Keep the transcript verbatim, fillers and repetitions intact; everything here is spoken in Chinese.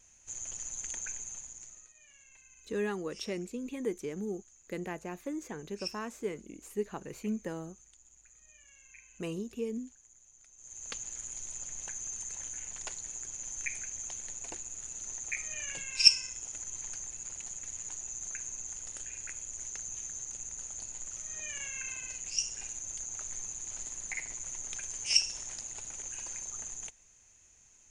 就让我趁今天的节目跟大家分享这个发现与思考的心得。每一天，